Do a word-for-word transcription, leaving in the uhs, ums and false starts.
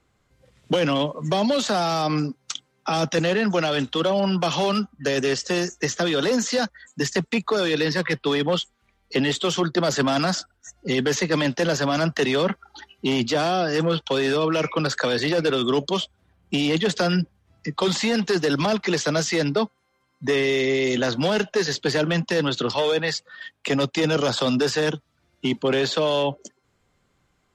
Bueno, vamos a, a tener en Buenaventura un bajón de, de, este, de esta violencia, de este pico de violencia que tuvimos en estas últimas semanas, eh, básicamente en la semana anterior, y ya hemos podido hablar con las cabecillas de los grupos y ellos están conscientes del mal que le están haciendo, de las muertes, especialmente de nuestros jóvenes que no tienen razón de ser, y por eso